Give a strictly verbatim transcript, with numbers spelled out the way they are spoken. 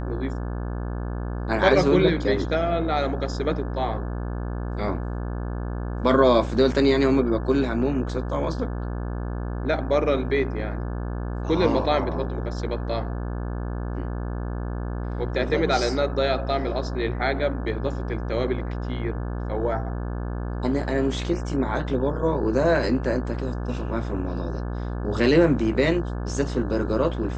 نضيفة. انا عايز بره اقول كل لك يعني بيشتغل على مكسبات الطعم. اه بره في دول تانية يعني هم بيبقى كل همهم مكسات طعم قصدك؟ لا بره البيت يعني، كل اه المطاعم اه بتحط مكسبات طعم، وبتعتمد على خلاص. انها تضيع الطعم الاصلي للحاجة باضافة التوابل الكتير الفواحة. انا انا مشكلتي مع اكل بره، وده انت انت كده تتفق معايا في الموضوع ده، وغالبا بيبان بالذات في البرجرات